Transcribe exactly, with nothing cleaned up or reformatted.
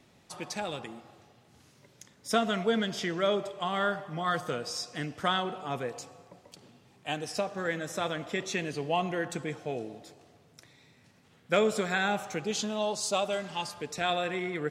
Hospitality. Southern women, she wrote, are Marthas and proud of it. And the supper in a Southern kitchen is a wonder to behold. Those who have traditional Southern hospitality